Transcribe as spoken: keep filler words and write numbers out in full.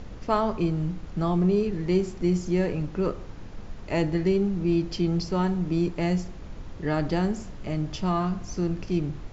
found in nominees' list this year include Adelene Wee Chin Suan B S Rajhans and Chua Soo Khim